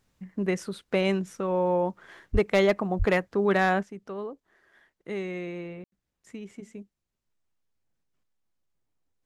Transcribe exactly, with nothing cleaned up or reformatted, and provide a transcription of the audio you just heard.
de suspenso, de que haya como criaturas y todo. Eh, sí, sí, sí.